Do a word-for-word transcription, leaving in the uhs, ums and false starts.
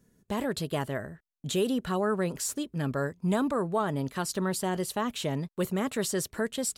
better together. J D Power ranks Sleep Number number one in customer satisfaction with mattresses purchased